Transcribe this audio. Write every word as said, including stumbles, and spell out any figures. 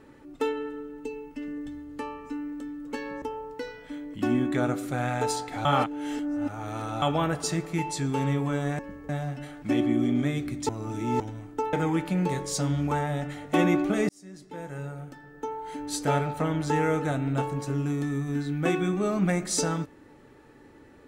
You got a fast car. I want a ticket to anywhere. Maybe we make it together. We can get somewhere. Any place is better. Starting from zero, got nothing to lose. Maybe we'll make some.